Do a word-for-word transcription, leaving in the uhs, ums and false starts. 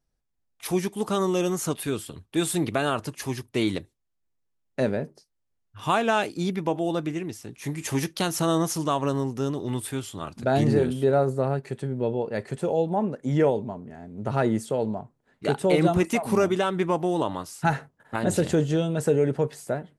Çocukluk anılarını satıyorsun. Diyorsun ki ben artık çocuk değilim. Evet. Hala iyi bir baba olabilir misin? Çünkü çocukken sana nasıl davranıldığını unutuyorsun artık, Bence bilmiyorsun. biraz daha kötü bir baba ol- ya kötü olmam da iyi olmam yani. Daha iyisi olmam. Ya Kötü olacağımı empati sanmıyorum. kurabilen bir baba olamazsın Heh. Mesela bence. çocuğun mesela lollipop ister.